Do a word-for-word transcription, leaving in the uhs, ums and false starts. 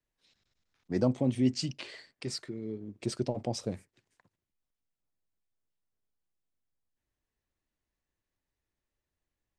Mais d'un point de vue éthique, qu'est-ce que qu'est-ce que tu en penserais?